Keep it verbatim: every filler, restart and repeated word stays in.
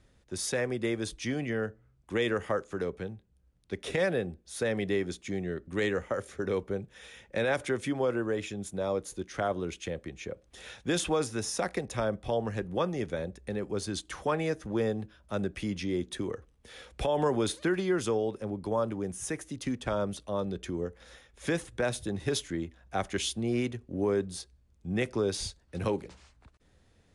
the Sammy Davis Junior Greater Hartford Open, the Canon Sammy Davis Junior Greater Hartford Open, and after a few more iterations, now it's the Travelers Championship. This was the second time Palmer had won the event, and it was his twentieth win on the P G A Tour. Palmer was thirty years old and would go on to win sixty-two times on the tour, fifth best in history after Snead, Woods, Nicklaus, and Hogan.